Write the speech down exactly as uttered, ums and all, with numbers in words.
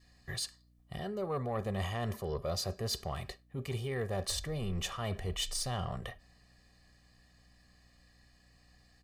and there were more than a handful of us at this point who could hear that strange high-pitched sound.